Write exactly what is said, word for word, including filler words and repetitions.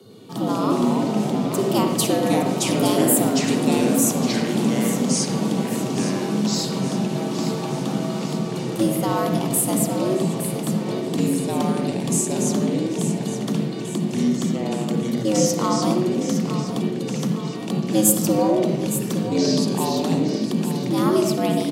Now, to capture a dancer. These are the accessories. These are the accessories. Here's Owen. His tool. Here's Owen. Now he's ready.